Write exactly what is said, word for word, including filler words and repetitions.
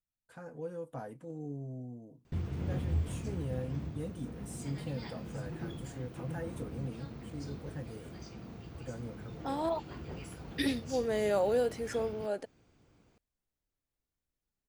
看，我有把一部应该是去年年底的新片找出来看，就是《唐太一九零零》，是一个国产电影，不知道你有看过没有？哦，我没有，我有听说过的。